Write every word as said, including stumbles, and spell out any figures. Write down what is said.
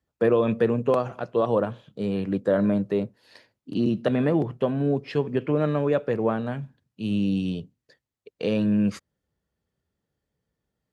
pero en Perú en todas, a todas horas, eh, literalmente. Y también me gustó mucho, yo tuve una novia peruana y en